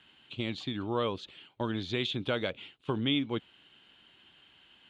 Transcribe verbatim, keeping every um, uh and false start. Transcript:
Kansas City Royals organization. Doug, I, for me, what